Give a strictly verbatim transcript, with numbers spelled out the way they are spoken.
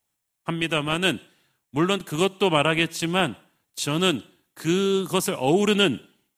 합니다만은 물론 그것도 말하겠지만 저는 그것을 어우르는